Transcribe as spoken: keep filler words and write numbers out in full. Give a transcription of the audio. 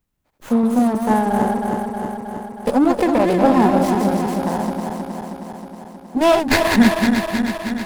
そうそうさ、思ってたよりご飯美味しそうだった。ね。